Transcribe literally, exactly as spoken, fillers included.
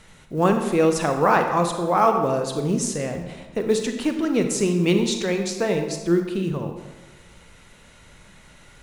One feels how right Oscar Wilde was when he said that Mister Kipling had seen many strange things through keyhole.